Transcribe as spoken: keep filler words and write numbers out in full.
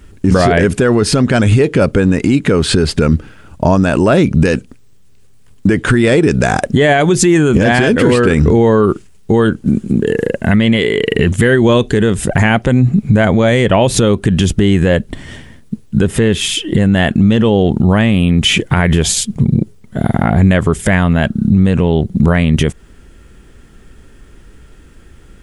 If, right. if there was some kind of hiccup in the ecosystem on that lake that that created that. Yeah, it was either yeah, that interesting. or, or, or, I mean, it, it very well could have happened that way. It also could just be that the fish in that middle range, I just, I never found that middle range of